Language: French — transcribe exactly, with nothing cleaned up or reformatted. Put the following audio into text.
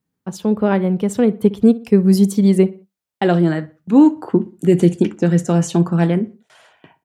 Corallienne, quelles sont les techniques que vous utilisez? Alors, il y en a beaucoup de techniques de restauration corallienne.